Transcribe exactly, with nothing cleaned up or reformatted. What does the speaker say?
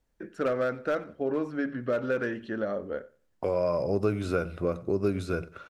Traverten, horoz ve biberler heykeli abi. Aa, o da güzel. Bak, o da güzel.